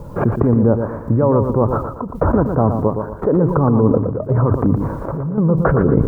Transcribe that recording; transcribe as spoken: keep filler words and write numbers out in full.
ꯁꯤꯁꯇꯦꯝꯗ ꯌꯥꯎꯔꯛꯄ ꯀꯨꯞꯊꯅ ꯇꯥꯛꯄ ꯆꯠꯅ ꯀꯥꯡꯂꯣꯟ ꯑꯗꯨꯗ ꯑꯩꯍꯥꯛꯇꯤ ꯐꯖꯅ ꯉꯛꯈ꯭ꯔꯕꯅꯤ꯫